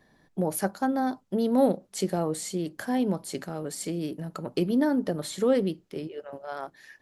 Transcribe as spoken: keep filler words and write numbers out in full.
もう魚身も違うし、貝も違うし、なんかもうエビなんて、あの白エビっていうのが